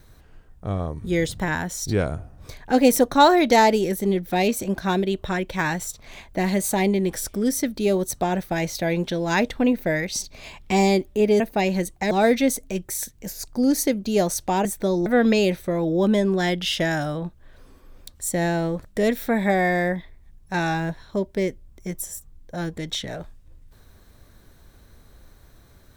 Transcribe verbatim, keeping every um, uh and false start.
Um, Years past. Yeah. Okay, so Call Her Daddy is an advice and comedy podcast that has signed an exclusive deal with Spotify starting July twenty-first, and it is Spotify has the largest ex- exclusive deal Spotify ever made for a woman-led show. So good for her. Uh, hope it it's a good show.